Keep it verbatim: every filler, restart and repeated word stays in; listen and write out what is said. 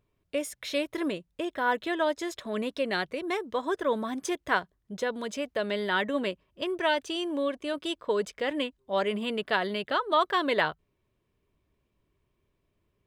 इस क्षेत्र में एक आर्कियोलॉजिस्ट होने के नाते मैं बहुत रोमांचित था जब मुझे तमिलनाडु में इन प्राचीन मूर्तियों की खोज करने और इन्हें निकालने का मौका मिला।